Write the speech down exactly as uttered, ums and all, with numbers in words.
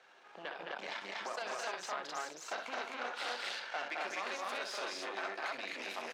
No, no, yeah, yeah. Well, so, sometimes, sometimes uh, because I personally think